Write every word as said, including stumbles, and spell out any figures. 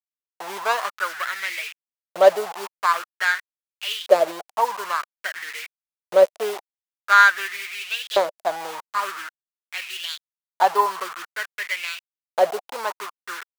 River ꯑꯆꯧꯕ ꯑꯃ ꯂꯩ, ꯃꯗꯨꯒꯤ ꯁꯥꯏꯠꯇ ꯑꯩ ꯒꯥꯔꯤ ꯊꯧꯗꯨꯅ ꯆꯠꯂꯨꯔꯦ꯫ ꯃꯁꯤ ꯀꯥꯕꯦꯔꯤ ꯔꯤꯚꯔꯒ ꯁꯝꯅꯩ ꯍꯥꯏꯔꯤ, ꯑꯗꯨꯅ ꯑꯗꯣꯝꯗꯒꯤ ꯆꯠꯄꯗꯅ ꯑꯗꯨꯛꯀꯤ ꯃꯇꯤꯛꯁꯨ